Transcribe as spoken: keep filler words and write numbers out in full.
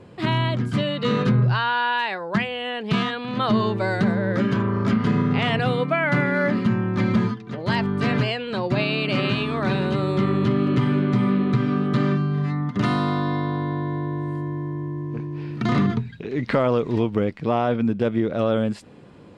Had to do, I ran him over and over, left him in the waiting room. Carla Ulbrich, live in the W L R N